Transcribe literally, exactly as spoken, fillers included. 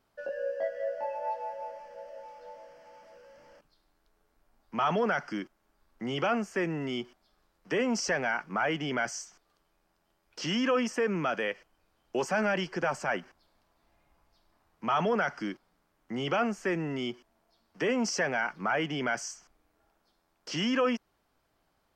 まもなくにばん線に電車が参ります。黄色い線までお下がりください。まもなくにばん線に電車が参ります。黄色い